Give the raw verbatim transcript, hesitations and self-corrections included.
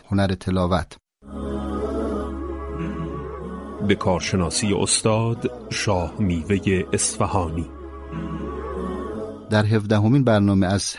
هنر تلاوت. به کارشناسی استاد شاه میوه اصفهانی. در هفدهمین برنامه از